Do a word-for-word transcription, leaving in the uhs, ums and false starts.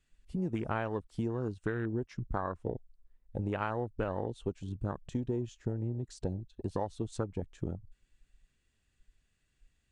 King of the Isle of Kila is very rich and powerful, and the Isle of Bells, which is about two days' journey in extent, is also subject to him.